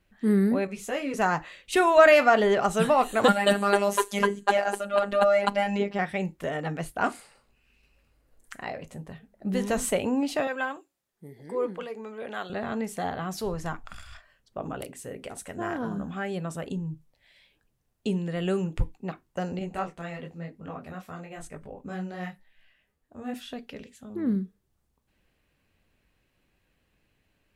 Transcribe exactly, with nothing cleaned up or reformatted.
Mm. Och vissa är ju så här, tjo och reva liv. Alltså vaknar man när man och skriker. Alltså då, då är den ju kanske inte den bästa. Nej, jag vet inte. Byta mm. säng kör jag ibland. Mm. Går upp och lägger med Brunalle. Han är så här, han sover så här. Så bara man lägger sig ganska nära mm. honom. Han ger någon så här in, inre lugn på natten. Det är inte alltid han gör det med på dagarna, för han är ganska på. Men eh, jag försöker liksom... Mm.